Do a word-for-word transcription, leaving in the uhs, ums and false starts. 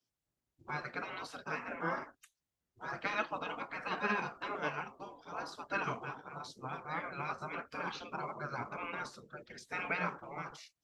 بعد كده النصر تعادل معاه. بعد كده ياخد ضربة جزاء بقى قدام الأرض وخلاص، وطلعوا بقى خلاص بقى فاهم اللي هو الزمالك طلع عشان ضربة جزاء قدام النصر، كان كريستيانو بيلعب في الماتش.